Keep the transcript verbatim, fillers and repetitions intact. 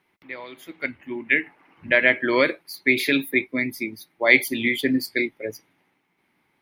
They also concluded that at lower spatial frequencies, White's illusion is still present.